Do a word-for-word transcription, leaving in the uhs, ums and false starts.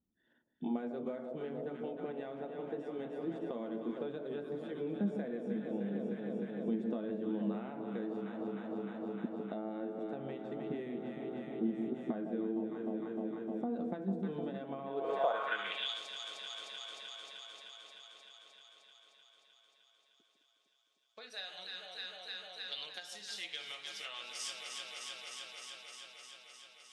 Mas eu gosto mesmo de acompanhar os acontecimentos históricos. Então eu já, eu já assisti muita série assim, com, com histórias de monarcas, ah, justamente que faz eu... Faz, faz isso, é uma outra história pra mim. Pois é, eu nunca, eu nunca assisti Game of Thrones.